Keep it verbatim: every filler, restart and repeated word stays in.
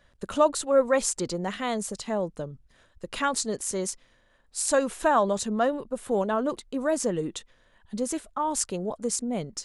The clogs were arrested in the hands that held them. The countenances, so fell not a moment before, now looked irresolute, and as if asking what this meant.